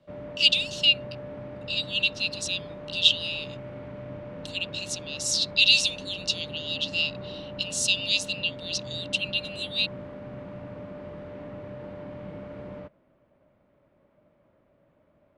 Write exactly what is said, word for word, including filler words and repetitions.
I do think, ironically, because I'm usually quite a pessimist, it is important to acknowledge that in some ways the numbers are trending in the right.